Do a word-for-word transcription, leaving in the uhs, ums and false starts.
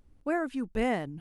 Where have you been?